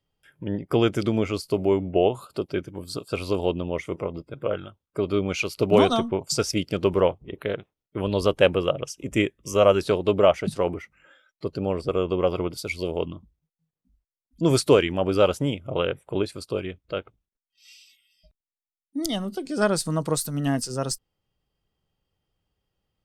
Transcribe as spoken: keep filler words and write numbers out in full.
Коли ти думаєш, що з тобою Бог, то ти, типу, все ж завгодно можеш виправдати, правильно? Коли ти думаєш, що з тобою, ну, типу, всесвітнє добро, яке воно за тебе зараз, і ти заради цього добра щось робиш, то ти можеш заради добра зробити все, що завгодно. Ну, в історії, мабуть, зараз ні, але колись в історії, так. Ні, ну так і зараз воно просто міняється. Зараз